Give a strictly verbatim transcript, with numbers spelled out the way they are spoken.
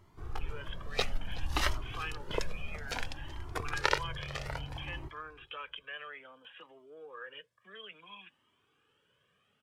U S grants, uh, final two years, when I watched the Ken Burns documentary on the Civil War, and it really moved